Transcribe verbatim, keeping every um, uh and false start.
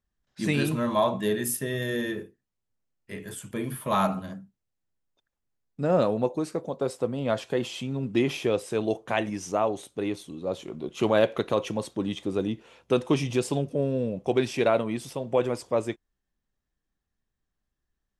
E o preço Sim. normal dele ser, é é super inflado, né? Não, uma coisa que acontece também, acho que a Steam não deixa você localizar os preços. Acho, tinha uma época que ela tinha umas políticas ali, tanto que hoje em dia você não com, como eles tiraram isso, você não pode mais fazer